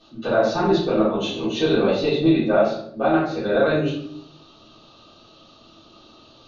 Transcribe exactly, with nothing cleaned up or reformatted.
Drassanes per la construcció de vaixells militars van accelerar la indústria.